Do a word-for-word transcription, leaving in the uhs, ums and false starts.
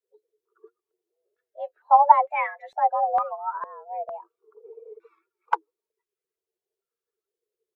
You pull that down just like on a normal uh, radio.